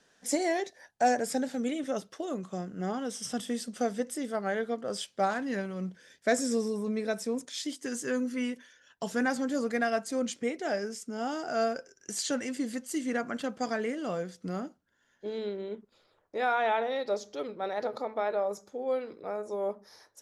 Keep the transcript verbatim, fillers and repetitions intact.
Erzählt, äh, dass seine Familie irgendwie aus Polen kommt, ne? Das ist natürlich super witzig, weil meine kommt aus Spanien und ich weiß nicht, so, so, so Migrationsgeschichte ist irgendwie, auch wenn das manchmal so Generationen später ist, ne? Äh, ist schon irgendwie witzig, wie das manchmal parallel läuft, ne? Mhm. Ja, ja, nee, das stimmt. Meine Eltern kommen beide aus Polen, also